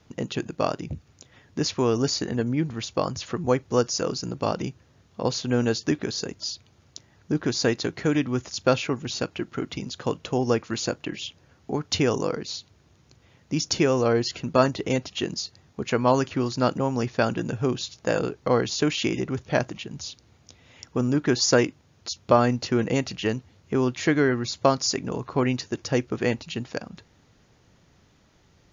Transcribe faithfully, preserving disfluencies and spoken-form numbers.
enter the body. This will elicit an immune response from white blood cells in the body, also known as leukocytes. Leukocytes are coated with special receptor proteins called toll-like receptors, or T L Rs. These T L Rs can bind to antigens, which are molecules not normally found in the host that are associated with pathogens. When leukocytes bind to an antigen, it will trigger a response signal according to the type of antigen found.